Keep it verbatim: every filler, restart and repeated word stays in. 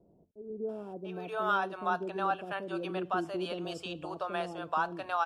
Video में आज हम बात करने वाले फ्रेंड जो कि मेरे पास है Realme C टू। तो मैं इसमें बात करने वाला